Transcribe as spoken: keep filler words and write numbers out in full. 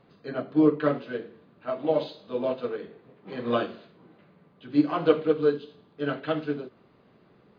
in a poor country have lost the lottery in life. To be underprivileged in a country that